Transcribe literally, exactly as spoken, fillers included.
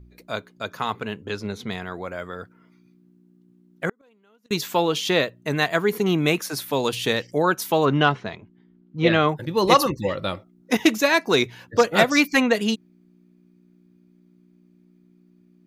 a, a competent businessman or whatever, everybody knows that he's full of shit and that everything he makes is full of shit or it's full of nothing. You yeah. know, and people love him for it, though. Exactly. It's but nuts. Everything that he